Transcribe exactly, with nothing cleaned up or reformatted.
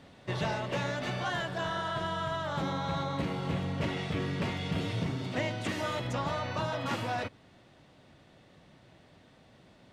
Les jardins de printemps. Mais tu n'entends pas ma voix.